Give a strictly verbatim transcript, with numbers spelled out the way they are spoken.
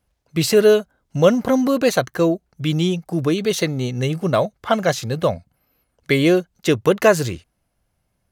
बिसोरो मोनफ्रोमबो बेसादखौ बिनि गुबै बेसेननि नैगुनआव फानगासिनो दं। बेयो जोबोद गाज्रि!